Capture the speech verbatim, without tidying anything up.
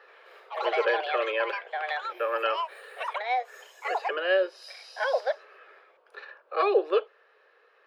Is it Antonian? Don't know. Don't know. Jimenez. Jimenez. Oh, look. Oh, look.